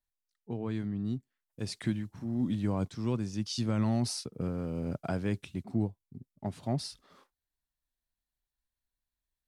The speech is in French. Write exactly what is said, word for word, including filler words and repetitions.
au Royaume-Uni, est-ce que du coup, il y aura toujours des équivalences euh, avec les cours en France?